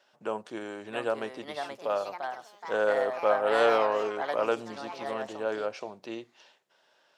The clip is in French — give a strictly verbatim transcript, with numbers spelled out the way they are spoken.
Donc, euh, je n'ai Donc, jamais été euh, je n'ai jamais déçu été déçu par, par, euh, euh, par par leur, leur, euh, par leur par leur musique musique qu'ils qu'ils ont ont déjà eu déjà eu à à chanter. chanter.